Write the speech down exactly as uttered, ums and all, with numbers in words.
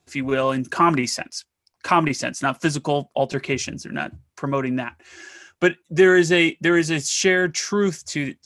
if you will, in comedy sense, comedy sense, not physical altercations. They're not promoting that. But there is a there is a shared truth to